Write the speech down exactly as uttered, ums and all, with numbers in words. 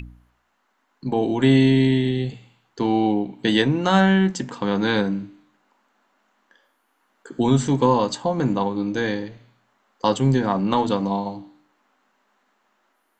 뭐 우리도 옛날 집 가면은 그 온수가 처음엔 나오는데 나중 되면 안 나오잖아.